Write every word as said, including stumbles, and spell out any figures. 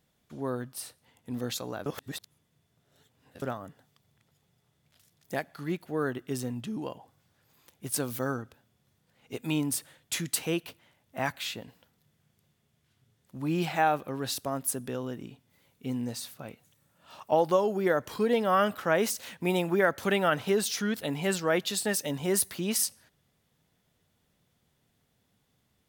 words in verse eleven. Put on. That Greek word is enduo. It's a verb. It means to take action. We have a responsibility in this fight. Although we are putting on Christ, meaning we are putting on his truth and his righteousness and his peace,